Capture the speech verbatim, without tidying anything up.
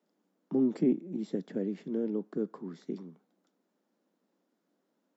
Mooncake is a traditional local cuisine.